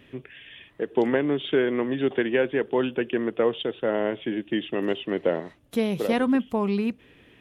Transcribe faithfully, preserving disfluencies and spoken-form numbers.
Επομένως, νομίζω ταιριάζει απόλυτα και με τα όσα θα συζητήσουμε αμέσως μετά. Και Μπράβο. Χαίρομαι πολύ